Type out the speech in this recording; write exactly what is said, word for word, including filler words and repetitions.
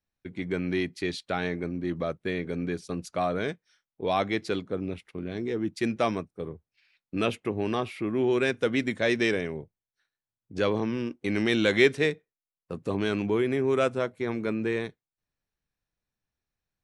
क्योंकि गंदी चेष्टाएं, गंदी बातें, गंदे संस्कार हैं, वो आगे चलकर नष्ट हो जाएंगे। अभी चिंता मत करो, नष्ट होना शुरू हो रहे हैं तभी दिखाई दे रहे हैं वो। जब हम इनमें लगे थे तब तो हमें अनुभव ही नहीं हो रहा था कि हम गंदे हैं।